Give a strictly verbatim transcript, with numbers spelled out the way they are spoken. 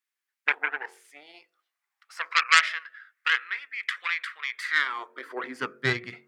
that we're going to see some progression, but it may be twenty twenty-two before he's a big